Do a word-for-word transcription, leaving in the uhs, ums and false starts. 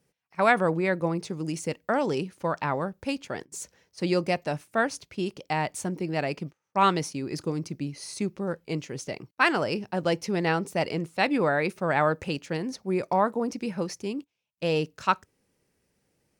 However, we are going to release it early for our patrons. So you'll get the first peek at something that I can promise you is going to be super interesting. Finally, I'd like to announce that in February for our patrons, we are going to be hosting a cocktail